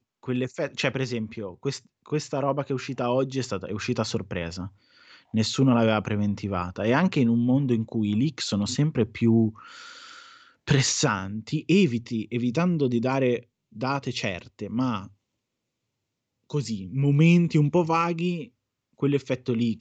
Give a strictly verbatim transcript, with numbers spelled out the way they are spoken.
Quell'effe cioè per esempio quest questa roba che è uscita oggi è stata è uscita a sorpresa. Nessuno l'aveva preventivata e anche in un mondo in cui i leak sono sempre più pressanti, eviti evitando di dare date certe, ma così, momenti un po' vaghi, quell'effetto lì